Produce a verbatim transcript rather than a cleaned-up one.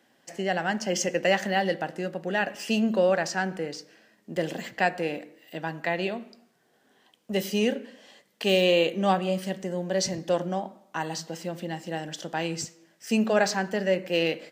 Castilla-La Mancha y secretaria general del Partido Popular, cinco horas antes del rescate bancario, decir que no había incertidumbres en torno a la situación financiera de nuestro país, cinco horas antes de que